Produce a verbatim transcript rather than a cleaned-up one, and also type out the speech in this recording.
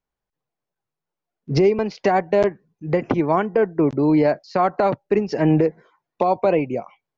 Gaiman stated that he wanted to do a sort of Prince and Pauper idea.